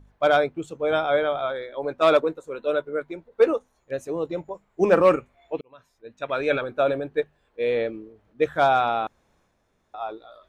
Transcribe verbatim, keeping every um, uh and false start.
para incluso poder haber aumentado la cuenta, sobre todo en el primer tiempo, pero en el segundo tiempo, un error, otro más, del Chapa Díaz, lamentablemente, eh, deja al,